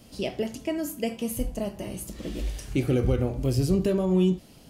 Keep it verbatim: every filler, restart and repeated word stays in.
Platícanos de qué se trata este proyecto. Híjole, bueno, pues es un tema muy